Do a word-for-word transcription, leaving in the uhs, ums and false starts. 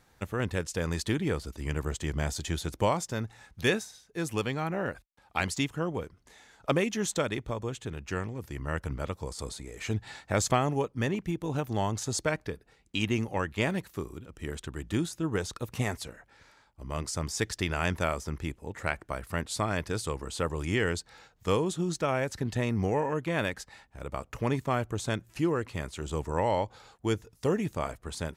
In Ted Stanley Studios at the University of Massachusetts, Boston, this is Living on Earth. I'm Steve Curwood. A major study published in a journal of the American Medical Association has found what many people have long suspected. Eating organic food appears to reduce the risk of cancer. Among some sixty-nine thousand people tracked by French scientists over several years, those whose diets contain more organics had about twenty-five percent fewer cancers overall, with thirty-five percent